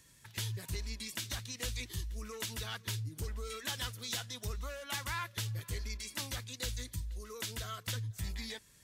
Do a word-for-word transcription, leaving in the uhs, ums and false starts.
I tell you this, Jackie, they say, pull over that. The whole world a dance, we have the whole world a rock. I tell you this, Jackie, they say, pull over that. C B M.